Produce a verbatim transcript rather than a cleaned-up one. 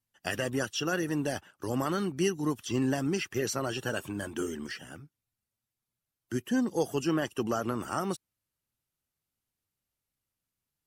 ədəbiyyatçılar evində romanın bir qrup cinlənmiş personajı tərəfindən döyülmüşəm? Bütün oxucu məktublarının hamısı